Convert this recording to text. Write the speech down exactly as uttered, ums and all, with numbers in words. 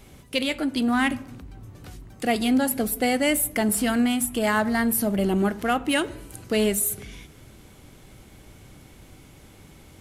Quería continuar trayendo hasta ustedes canciones que hablan sobre el amor propio, pues